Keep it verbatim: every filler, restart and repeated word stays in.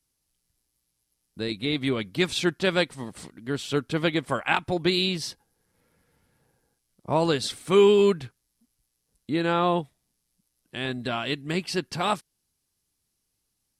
They gave you a gift certificate for, for, certificate for Applebee's. All this food, you know, and uh, it makes it tough.